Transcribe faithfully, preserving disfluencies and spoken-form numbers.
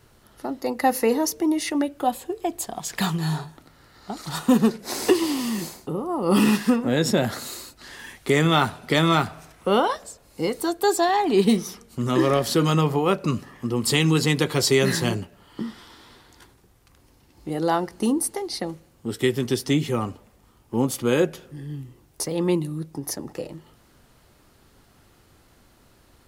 Von den Kaffee hast bin ich schon mit Gefühl ausgegangen. Oh. Oh. Also, gehen wir, gehen wir. Was? Jetzt ist das eilig. Na, worauf soll man noch warten? Und um zehn muss ich in der Kaserne sein. Wie lang dienst denn schon? Was geht denn das dich an? Wohnst weit? Zehn Minuten zum Gehen.